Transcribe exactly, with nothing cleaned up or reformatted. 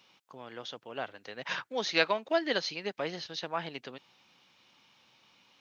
Como el oso polar, ¿entendés? Música, ¿con cuál de los siguientes países se usa más el instrumento?